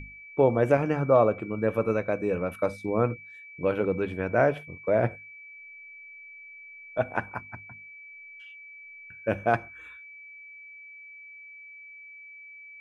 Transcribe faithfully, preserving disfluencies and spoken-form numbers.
Pô, mas a nerdola que não levanta da cadeira, vai ficar suando igual jogador de verdade? Pô, qual é?